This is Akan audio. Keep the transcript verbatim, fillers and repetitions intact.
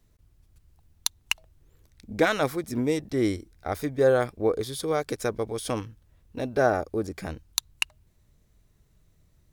Ghanafo dzi May Day afe biara wɔ Asusuow Aketsaba bosoom ne da a odzi kan.